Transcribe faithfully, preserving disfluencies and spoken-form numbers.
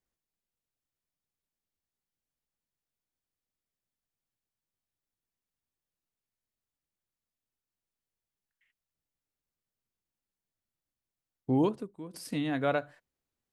Curto, curto sim. Agora.